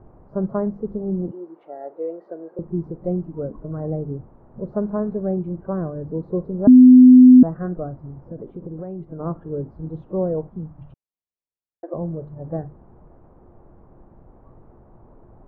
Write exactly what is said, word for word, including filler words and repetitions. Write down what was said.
sometimes sitting in the easy chair doing some little piece of dainty work for my lady, or sometimes arranging flowers or sorting letters their handwriting so that she could arrange them afterwards and destroy or keep ever onward to her death.